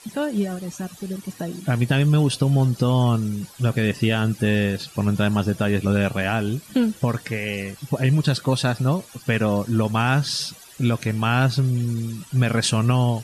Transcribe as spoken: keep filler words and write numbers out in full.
y ahora es Arthur el que está ahí. A mí también me gustó un montón lo que decía antes, por no entrar en más detalles, lo de Real, mm. porque hay muchas cosas, ¿no? Pero lo más... Lo que más me resonó